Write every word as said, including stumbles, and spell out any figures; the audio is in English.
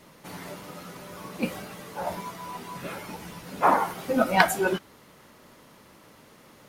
Couldn't answer